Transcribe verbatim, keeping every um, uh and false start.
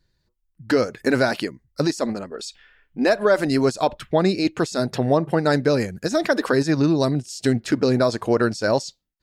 good in a vacuum, at least some of the numbers. Net revenue was up twenty-eight percent to one point nine billion dollars. Isn't that kind of crazy? Lululemon's doing two billion dollars a quarter in sales.